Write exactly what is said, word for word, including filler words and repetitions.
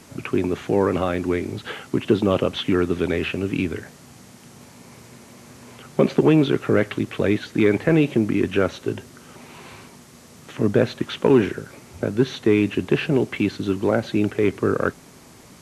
between the fore and hind wings, which does not obscure the venation of either. Once the wings are correctly placed, the antennae can be adjusted for best exposure. At this stage, additional pieces of glassine paper are